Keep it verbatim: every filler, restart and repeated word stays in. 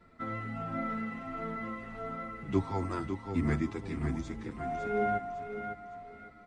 Duchovná, duchovná i meditatívna muzika.